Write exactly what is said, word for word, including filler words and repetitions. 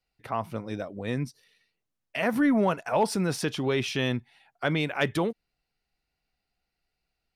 confidently that wins. Everyone else in this situation, I mean, I don't